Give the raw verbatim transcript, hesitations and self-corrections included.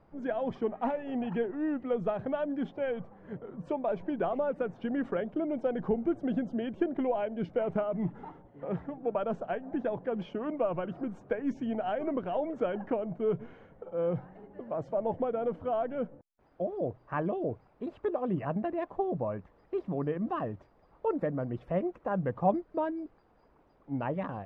Haben Sie auch schon einige üble Sachen angestellt. Zum Beispiel damals, als Jimmy Franklin und seine Kumpels mich ins Mädchenklo eingesperrt haben. Wobei das eigentlich auch ganz schön war, weil ich mit Stacy in einem Raum sein konnte. Äh, was war nochmal deine Frage? Oh, hallo. Ich bin Oleander der Kobold. Ich wohne im Wald. Und wenn man mich fängt, dann bekommt man... Naja,